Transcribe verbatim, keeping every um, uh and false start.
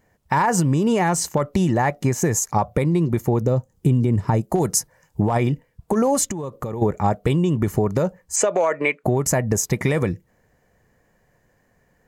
As many as forty lakh cases are pending before the Indian High Courts, while close to a crore are pending before the subordinate courts at district level.